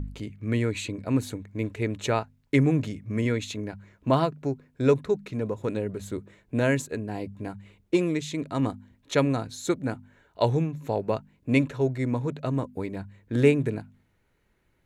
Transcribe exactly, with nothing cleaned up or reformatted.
ꯃꯤꯑꯣꯏꯁꯤꯡ ꯑꯃꯁꯨꯡ ꯅꯤꯡꯊꯦꯝꯆꯥ ꯏꯃꯨꯡꯒꯤ ꯃꯤꯑꯣꯏꯁꯤꯡꯅ ꯃꯍꯥꯛꯄꯨ ꯂꯧꯊꯣꯛꯈꯤꯅꯕ ꯍꯣꯠꯅꯔꯕꯁꯨ ꯅꯔꯁ ꯅꯥꯌꯛꯅ ꯏꯪ ꯂꯤꯁꯤꯡ ꯑꯃ ꯆꯝꯉꯥ ꯁꯨꯞꯅ ꯑꯍꯨꯝ ꯐꯥꯎꯕ ꯅꯤꯡꯊꯧꯒꯤ ꯃꯍꯨꯠ ꯑꯃ ꯑꯣꯏꯅ ꯂꯦꯡꯗꯅ